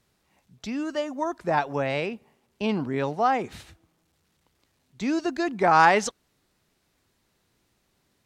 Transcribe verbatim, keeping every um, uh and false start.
Do they work that way in real life? Do the good guys